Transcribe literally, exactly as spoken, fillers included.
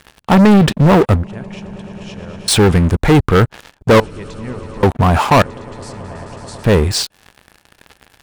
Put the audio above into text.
I made no objection to the sheriff serving the paper, though it nearly broke my heart to see Madge's face.